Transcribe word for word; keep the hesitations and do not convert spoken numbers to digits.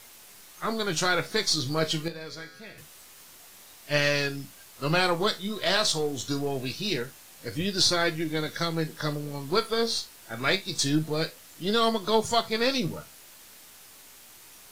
I'm going to try to fix as much of it as I can. And no matter what you assholes do over here, if you decide you're going to come in, come along with us, I'd like you to, but you know I'm going to go fucking anywhere.